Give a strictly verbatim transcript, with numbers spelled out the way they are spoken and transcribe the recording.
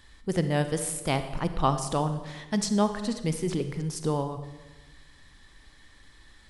With a nervous step I passed on and knocked at Missus Lincoln's door.